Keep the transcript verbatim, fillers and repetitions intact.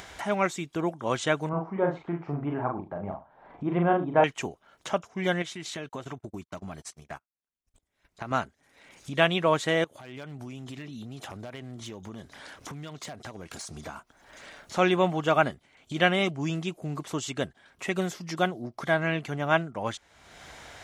사용할 수 있도록 러시아군을 훈련시킬 준비를 하고 있다며 이르면 이달 초 첫 훈련을 실시할 것으로 보고 있다고 말했습니다. 다만 이란이 러시아에 관련 무인기를 이미 전달했는지 여부는 분명치 않다고 밝혔습니다. 설리번 보좌관은 이란의 무인기 공급 소식은 최근 수주간 우크라이나를 겨냥한 러시아